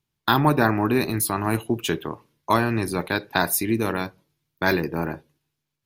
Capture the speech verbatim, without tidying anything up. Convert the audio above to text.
اما در مورد انسان های خوب چطور؟ آیا نزاکت تأثیری دارد؟ بله، دارد.